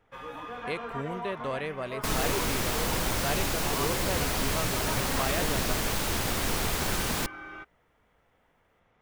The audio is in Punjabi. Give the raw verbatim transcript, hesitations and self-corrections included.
ਇਹ ਖੂਨ ਦੇ ਦੌਰੇ ਵਾਲੇ ਸਾਰੇ ਜੀਵਾਂ, ਸਾਰੇ ਕਠੋਰਧਾਰੀ ਜੀਵਾਂ ਵਿੱਚ ਪਾਇਆ ਜਾਂਦਾ ਹੈ।